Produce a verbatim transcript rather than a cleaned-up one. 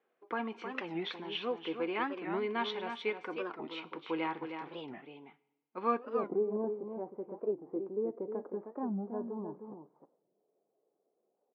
В памяти, конечно, желтый вариант, но и наша расцветка была очень популярна в то время. Вот я произнес сейчас это тридцать лет и как-то странно задумался.